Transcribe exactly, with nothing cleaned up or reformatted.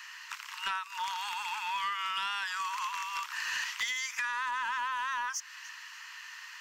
난 몰라요. 이 가슴